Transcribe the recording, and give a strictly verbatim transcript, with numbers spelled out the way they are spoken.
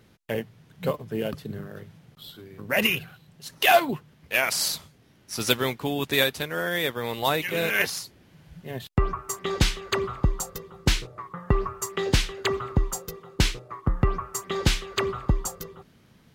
I got the itinerary. See. Ready! Let's go! Yes! So is everyone cool with the itinerary? Everyone like yes. it? Yes.